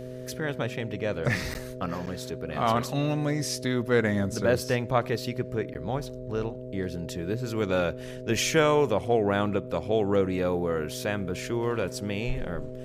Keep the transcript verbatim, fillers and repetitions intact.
Experience my shame together on Only Stupid Answers. On Only Stupid Answers. The best dang podcast you could put your moist little ears into. This is where the, the show, the whole roundup, the whole rodeo, where Sam Bashir, that's me, or